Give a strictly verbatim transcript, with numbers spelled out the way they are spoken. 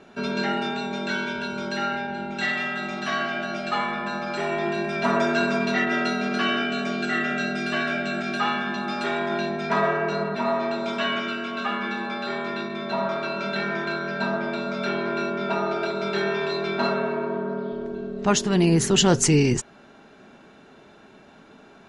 Poštovani slušalci,